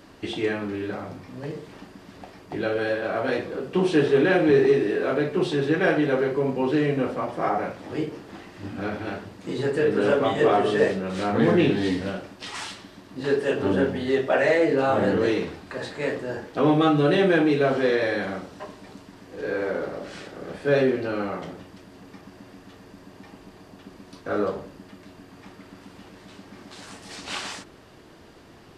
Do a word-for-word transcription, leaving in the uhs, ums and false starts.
Ici à Milan. Oui. Il avait, avec tous ses élèves, avec tous ses élèves, il avait composé une fanfare. Oui. Uh-huh. Ils étaient tous habillés, tu sais. Une harmonie. Oui, oui. Ils étaient tous mmh. habillés pareil, là, avec oui. des casquettes. À un moment donné, même, il avait euh, fait une... Alors...